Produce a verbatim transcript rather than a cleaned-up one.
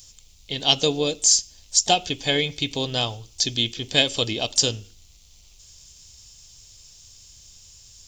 In other words, start preparing people now to be prepared for the upturn.